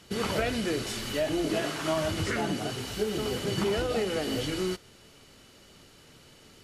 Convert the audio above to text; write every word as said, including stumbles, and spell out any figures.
You bend it. Yeah, yeah, no, I understand that. The earlier engine